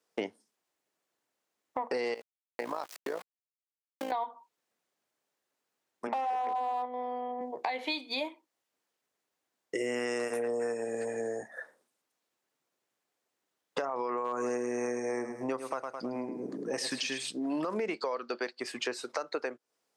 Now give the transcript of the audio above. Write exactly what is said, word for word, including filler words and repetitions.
E, e maschio? No. Uh, hai figli? E... Cavolo, e... ne ho fatti... è successo... non mi ricordo perché è successo tanto tempo